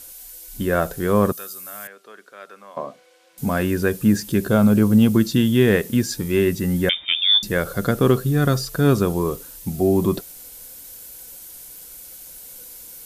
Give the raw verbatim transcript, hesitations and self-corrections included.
Я твердо знаю только одно. Мои записки канули в небытие, и сведения о тех, о которых я рассказываю, будут